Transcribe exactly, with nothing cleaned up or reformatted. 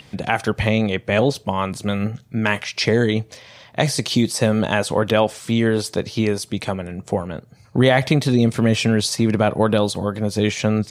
And after paying a bail bondsman, Max Cherry, executes him as Ordell fears that he has become an informant. Reacting to the information received about Ordell's organization,